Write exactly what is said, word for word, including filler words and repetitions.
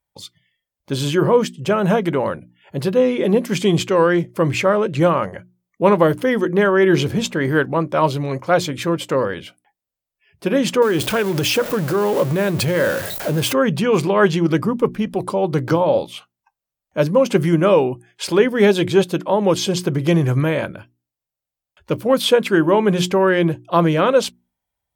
This is your host, John Hagedorn, and today an interesting story from Charlotte Young, one of our favorite narrators of history here at one thousand one Classic Short Stories. Today's story is titled The Shepherd Girl of Nanterre, and the story deals largely with a group of people called the Gauls. As most of you know, slavery has existed almost since the beginning of man. The fourth century Roman historian Ammianus